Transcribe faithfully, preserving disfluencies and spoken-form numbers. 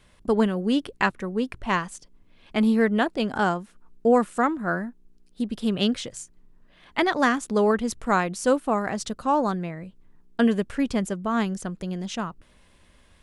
But when a week after week passed, and he heard nothing of or from her, he became anxious, and at last lowered his pride so far as to call on Mary, under the pretense of buying something in the shop.